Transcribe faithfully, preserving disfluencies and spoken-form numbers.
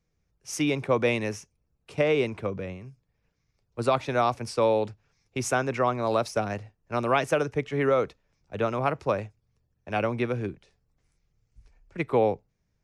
C in Cobain is K in Cobain, was auctioned off and sold. He signed the drawing on the left side. And on the right side of the picture, he wrote, I don't know how to play, and I don't give a hoot. Pretty cool